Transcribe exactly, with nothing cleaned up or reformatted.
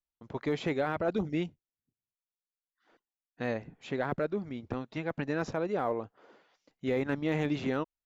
Porque eu chegava para dormir. É, eu chegava para dormir, então eu tinha que aprender na sala de aula. E aí na minha religião